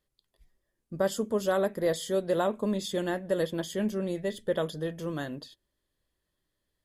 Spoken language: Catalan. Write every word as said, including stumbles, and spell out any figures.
Va suposar la creació de l'Alt Comissionat de les Nacions Unides per als Drets Humans.